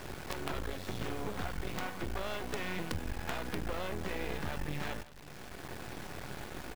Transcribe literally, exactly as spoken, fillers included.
I wish you happy, happy birthday. Happy birthday, happy, happy